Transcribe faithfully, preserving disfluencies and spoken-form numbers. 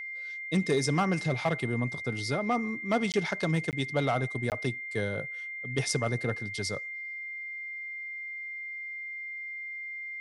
انت اذا ما عملت هالحركه بمنطقه الجزاء ما ما بيجي الحكم هيك بيتبلى عليك وبيعطيك بيحسب عليك ركله جزاء.